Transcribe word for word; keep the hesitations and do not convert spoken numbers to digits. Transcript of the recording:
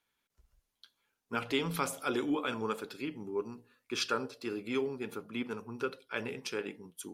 Nachdem fast alle Ureinwohner vertrieben wurden, gestand die Regierung den verbliebenen hundert eine Entschädigung zu.